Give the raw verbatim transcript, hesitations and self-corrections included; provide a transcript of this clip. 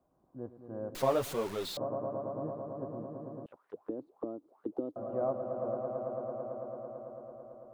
This uh, follow focus. The best, but it does the job.